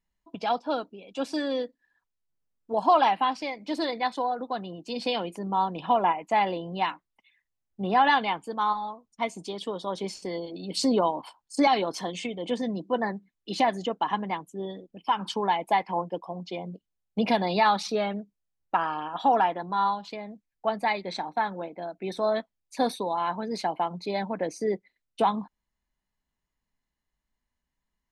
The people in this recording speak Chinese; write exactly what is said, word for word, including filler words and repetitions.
比较特别，就是我后来发现，就是人家说，如果你已经先有一只猫，你后来再领养，你要让两只猫开始接触的时候，其实也是有是要有程序的，就是你不能一下子就把它们两只放出来在同一个空间里，你可能要先把后来的猫先关在一个小范围的，比如说厕所啊，或是小房间，或者是装